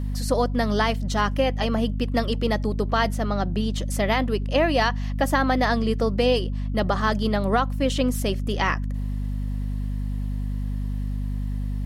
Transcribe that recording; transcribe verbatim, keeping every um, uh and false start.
Susuot ng life jacket ay mahigpit ng ipinatutupad sa mga beach sa Randwick area kasama na ang Little Bay na bahagi ng Rock Fishing Safety Act.